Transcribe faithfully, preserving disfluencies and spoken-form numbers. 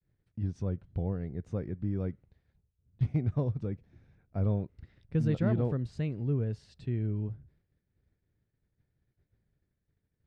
it's like boring. It's like, it'd be like, you know, it's like, I don't. Because they travel from Saint Louis to